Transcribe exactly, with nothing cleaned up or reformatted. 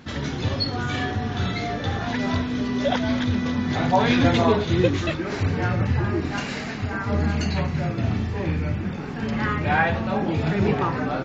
Gái nó nấu gì